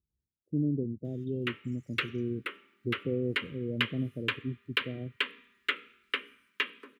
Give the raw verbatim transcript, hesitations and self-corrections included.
sumo inventario, dijimos antes de, de todo, eh, ventanas características,